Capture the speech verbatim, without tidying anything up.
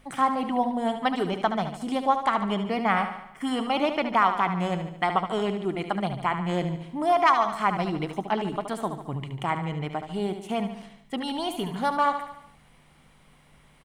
อังคารในดวงเมืองมันอยู่ในตำแหน่งที่เรียกว่าการเงินด้วยนะคือไม่ได้เป็นดาวการเงินแต่บังเอิญอยู่ในตำแหน่งการเงินเมื่อดาวอังคารมาอยู่ในภพอริก็จะส่งผลถึงการเงินในประเทศเช่นจะมีหนี้สินเพิ่มมาก